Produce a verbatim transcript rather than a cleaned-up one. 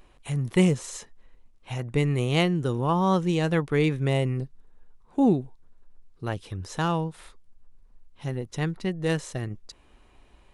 And this had been the end of all the other brave men who, like himself, had attempted the ascent.